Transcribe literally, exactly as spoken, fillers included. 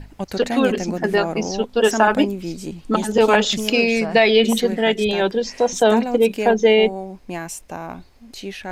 otoczenie tego dworu sama pani widzi. Mas eu acho que daí a gente entraria em outra situação, teria que fazer miasta, cisza